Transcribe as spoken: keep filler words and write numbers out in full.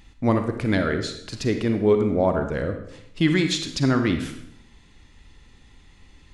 one of the Canaries, to take in wood and water there, he reached Tenerife.